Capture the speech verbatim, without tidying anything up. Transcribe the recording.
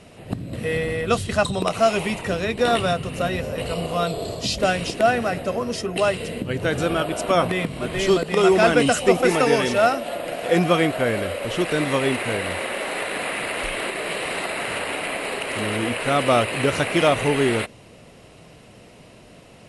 לא סליחה, אנחנו במערכה הרביעית כרגע, והתוצאה היא כמובן שתיים שתיים. היתרון הוא של ווייט. ראית את זה מהרצפה? מדהים, מדהים, מדהים. הקהל בטח תופס את הראש, אה? אין דברים כאלה, פשוט אין דברים כאלה. איתה דרך הקיר האחורי.